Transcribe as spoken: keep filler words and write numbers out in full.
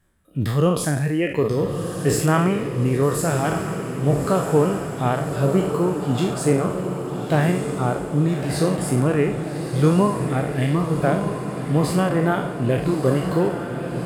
ᱫᱷᱚᱨᱚᱢ ᱥᱟᱸᱜᱷᱟᱨᱤᱭᱟᱹ ᱠᱚᱫᱚ ᱤᱥᱞᱟᱢᱤ ᱱᱤᱨᱚᱲ ᱥᱟᱦᱟᱨ ᱢᱚᱠᱠᱟ ᱠᱷᱚᱱ ᱟᱨ ᱦᱟᱹᱵᱤᱡ ᱠᱚ ᱦᱤᱡᱩᱜ ᱥᱮᱱᱚᱜ ᱛᱟᱦᱮᱸ ᱟᱨ ᱩᱱᱤ ᱫᱤᱥᱚᱢ ᱥᱤᱢᱟᱹ ᱨᱮ ᱞᱩᱢᱟᱹᱝ ᱟᱨ ᱟᱭᱢᱟ ᱜᱚᱴᱟᱝ ᱢᱚᱥᱞᱟ ᱨᱮᱱᱟᱜ ᱞᱟᱹᱴᱩ ᱵᱟᱹᱱᱤᱡᱽ ᱠᱚ